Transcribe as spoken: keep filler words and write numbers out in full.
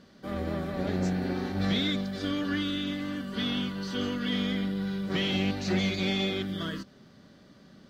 Victory, victory, victory in my